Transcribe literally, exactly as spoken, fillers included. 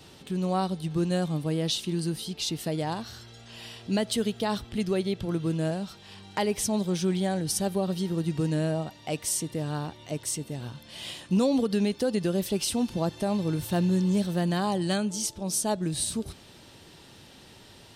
Le noir du bonheur, un voyage philosophique chez Fayard. Mathieu Ricard, plaidoyer pour le bonheur. Alexandre Jolien, le savoir-vivre du bonheur, et cetera, et cetera. Nombre de méthodes et de réflexions pour atteindre le fameux nirvana, l'indispensable source